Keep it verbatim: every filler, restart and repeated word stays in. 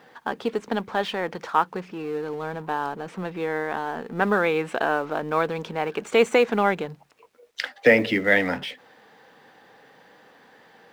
Uh, Keith, it's been a pleasure to talk with you, to learn about uh, some of your uh, memories of uh, Northern Connecticut. Stay safe in Oregon. Thank you very much.